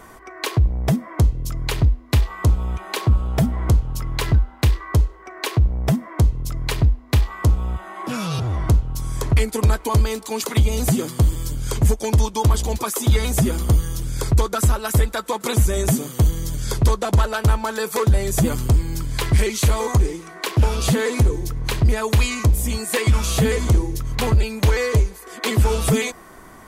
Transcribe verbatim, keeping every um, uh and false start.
Entro na tua mente com experiência, vou com tudo mas com paciência. Toda sala sente a tua presença, toda bala na malevolência. Hey shorty, bom cheiro, minha weed cinzeiro cheio. Morning wave, envolvente.